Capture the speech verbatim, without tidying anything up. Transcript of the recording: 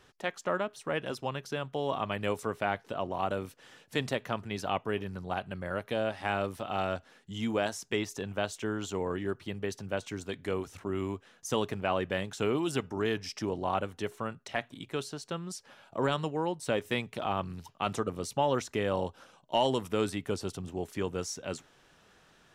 tech startups, right? As one example, um, I know for a fact that a lot of fintech companies operating in Latin America have uh, U S-based investors or European-based investors that go through Silicon Valley Bank. So it was a bridge to a lot of different tech ecosystems around the world. So I think um, on sort of a smaller scale, all of those ecosystems will feel this as